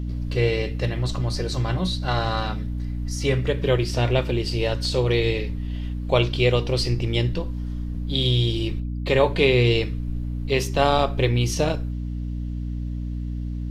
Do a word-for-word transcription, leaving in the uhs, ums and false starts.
que tenemos como seres humanos a siempre priorizar la felicidad sobre cualquier otro sentimiento, y creo que esta premisa